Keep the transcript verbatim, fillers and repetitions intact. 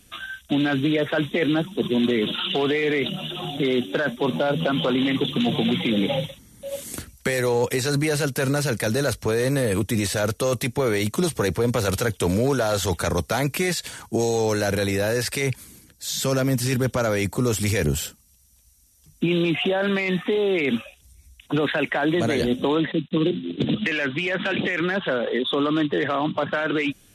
unas vías alternas por donde poder eh, eh, transportar tanto alimentos como combustible. Pero esas vías alternas, alcalde, ¿las pueden eh, utilizar todo tipo de vehículos? ¿Por ahí pueden pasar tractomulas o carrotanques? ¿O la realidad es que solamente sirve para vehículos ligeros? Inicialmente, los alcaldes de, de todo el sector de las vías alternas eh, solamente dejaban pasar vehículos